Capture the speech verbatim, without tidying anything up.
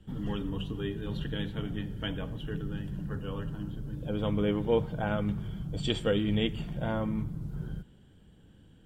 More than most of the, the Ulster guys. How did you find the atmosphere today compared to other times? It was unbelievable. Um, it's just very unique. Um,